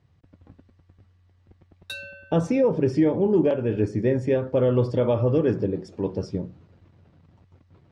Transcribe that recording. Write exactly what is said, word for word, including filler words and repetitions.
Así ofreció un lugar de residencia para los trabajadores de la explotación.